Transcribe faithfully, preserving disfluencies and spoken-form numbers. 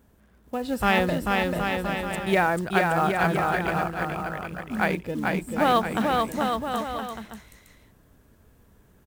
What just happened? I am, I am, I am, I am. Yeah, I'm, I'm yeah, not, yeah, I'm yeah, not, I'm not, I'm not, I'm not, I'm not, I can, I, well, well, well, well, well.